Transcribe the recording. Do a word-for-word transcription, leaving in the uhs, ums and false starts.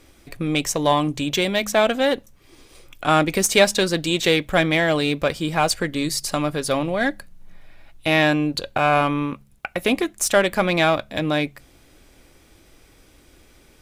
makes a long D J mix out of it. Uh, because Tiesto's a D J primarily, but he has produced some of his own work. And um, I think it started coming out in like